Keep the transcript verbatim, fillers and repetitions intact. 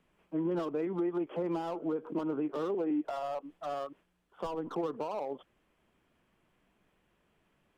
And, you know, they really came out with one of the early um, uh, solid core balls.